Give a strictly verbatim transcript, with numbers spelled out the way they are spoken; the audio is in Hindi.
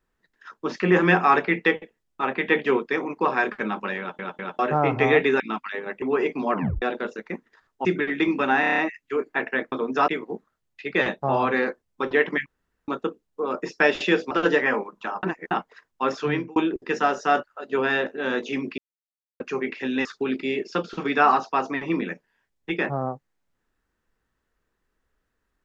उसके लिए हमें आर्किटेक्ट आर्किटेक्ट जो होते हैं उनको हायर करना पड़ेगा और हाँ हाँ। इंटीरियर डिजाइन करना पड़ेगा कि वो एक मॉडल तैयार कर सके, ऐसी बिल्डिंग बनाए जो अट्रैक्टिव हो। ठीक है, हाँ और बजट में, मतलब स्पेशियस, मतलब जगह हो जहाँ है ना, और स्विमिंग पूल के साथ साथ जो है जिम की, बच्चों की खेलने, स्कूल की सब सुविधा आसपास में ही मिले। ठीक है। हाँ